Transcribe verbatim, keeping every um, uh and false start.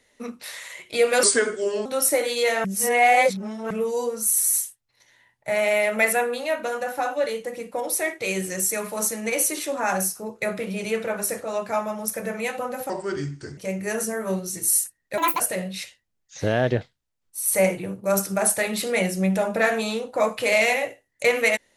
E o meu segundo seria jazz, blues. É, mas a minha banda favorita, que com certeza, se eu fosse nesse churrasco, eu pediria pra você colocar uma música da minha banda favorita, que é Guns N' Roses. Eu gosto bastante. Sério? Sério, gosto bastante mesmo. Então, pra mim, qualquer evento